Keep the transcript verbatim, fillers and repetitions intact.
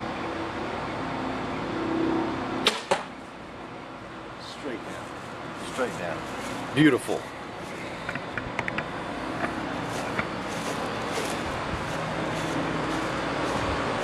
Straight down. Straight down. Beautiful.